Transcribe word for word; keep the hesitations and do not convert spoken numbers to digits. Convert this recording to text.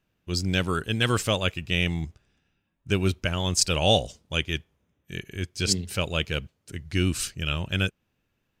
was never, it never felt like a game that was balanced at all. Like it, it, it just mm. felt like a, a goof, you know, and it,